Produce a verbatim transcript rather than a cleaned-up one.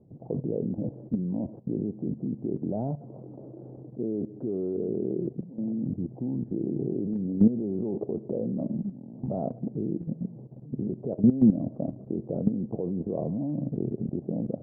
problème immense de l'esthétique et de l'art, et que du coup j'ai éliminé les autres thèmes. Bah, et je termine, enfin je termine provisoirement, euh, disons, bah,